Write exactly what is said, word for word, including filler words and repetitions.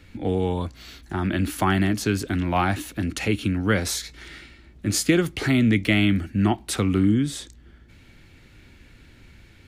or um, in finances, in life, and taking risks, instead of playing the game not to lose,